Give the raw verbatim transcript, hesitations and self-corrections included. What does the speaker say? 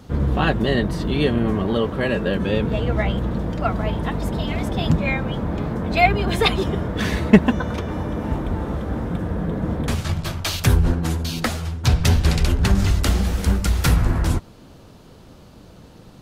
Five minutes? You giving him a little credit there, babe. Yeah, you're right. You are right. I'm just kidding. I'm just kidding, Jeremy. Jeremy, was that you?